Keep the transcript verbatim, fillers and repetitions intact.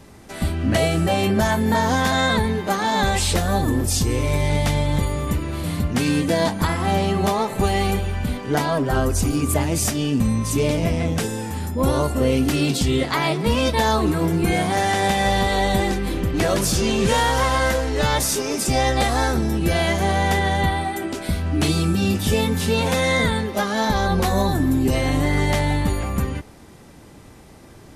妹妹慢慢把手牵，你的爱我会牢牢记在心间，我会一直爱你到永远。有情人啊，喜结良缘，蜜蜜甜甜把梦圆。